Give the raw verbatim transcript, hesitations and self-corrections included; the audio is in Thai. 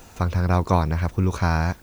ฟังทางเราก่อนนะครับคุณลูกค้า